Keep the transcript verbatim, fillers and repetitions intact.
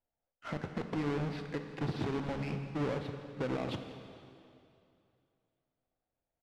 Her appearance at the ceremony was the last.